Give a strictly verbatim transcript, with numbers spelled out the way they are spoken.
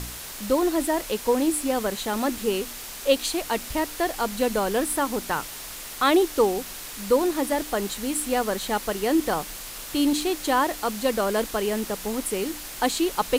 दोन हजार एकोणीस या वर्षामध्ये एकशे अठ्ठ्याहत्तर अब्ज डॉलर्सचा होता आणि तो दोन हजार पंचवीस या वर्षापर्यंत तीनशे चार अब्ज डॉलरपर्यंत पोहोचेल अशी अपेक्षा